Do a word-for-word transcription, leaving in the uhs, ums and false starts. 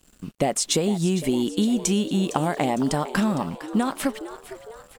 That's J U V E D E R M dot com. Not for